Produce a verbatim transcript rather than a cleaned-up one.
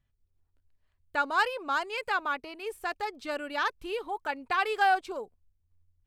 તમારી માન્યતા માટેની સતત જરૂરિયાતથી હું કંટાળી ગયો છું.